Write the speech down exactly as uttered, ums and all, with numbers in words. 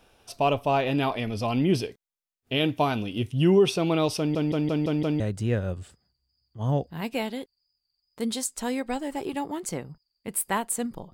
Spotify, and now Amazon Music. And finally, if you or someone else on the idea of, well, I get it. Then just tell your brother that you don't want to. It's that simple.